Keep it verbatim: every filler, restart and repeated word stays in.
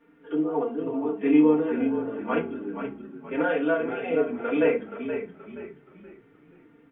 திரும்ப வந்து ரொம்ப தெளிவான வாய்ப்பு வாய்ப்பு ஏன்னா எல்லாருமே நல்ல நல்ல